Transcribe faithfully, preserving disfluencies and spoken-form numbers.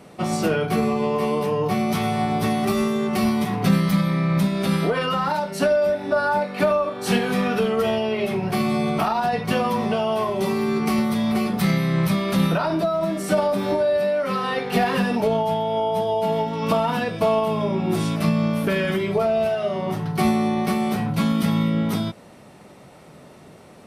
A circle. Will I turn my coat to the rain? I don't know, but I'm going somewhere I can warm my bones very well.